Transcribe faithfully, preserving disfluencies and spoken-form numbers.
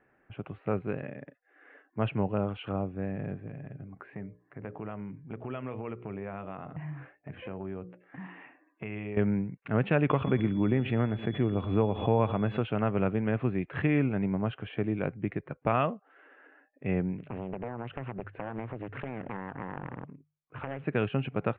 מה שאת עושה זה ממש מעורר השראה ו- ומקסים, כדי לכולם, לכולם לבוא לפה ליער האפשרויות. האמת שהיה לי כל כך הרבה גלגולים, שאם אני אנסה כאילו לחזור אחורה חמש עשרה שנה ולהבין מאיפה זה התחיל, אני ממש קשה לי להדביק את הפער. אבל נדבר ממש ככה בקצרה מאיפה זה התחיל. אחד העסק הראשון שפתחתי